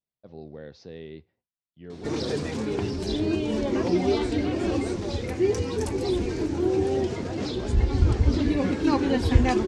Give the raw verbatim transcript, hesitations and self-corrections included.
level where, say, you're